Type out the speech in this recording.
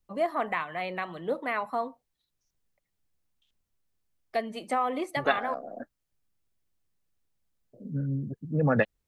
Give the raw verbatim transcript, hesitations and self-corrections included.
Biết hòn đảo này nằm ở nước nào không? Cần chị cho list đáp án Dạ, không? ừm, nhưng mà để